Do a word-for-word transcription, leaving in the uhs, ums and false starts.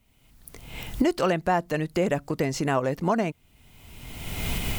Nyt olen päättänyt tehdä kuten sinä olet monen